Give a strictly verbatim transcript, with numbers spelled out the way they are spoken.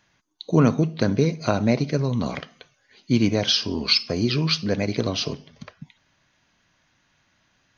Conegut també a Amèrica del Nord i diversos països d'Amèrica del Sud.